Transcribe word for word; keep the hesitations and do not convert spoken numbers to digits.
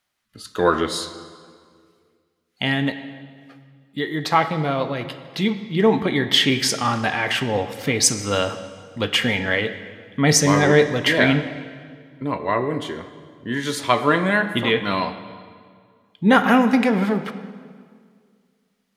It's gorgeous. And you're talking about, like, do you you don't put your cheeks on the actual face of the latrine, right? Am I saying why that right? Latrine? Yeah. No, why wouldn't you? You're just hovering there? You Fuck do? No. No, I don't think I've ever...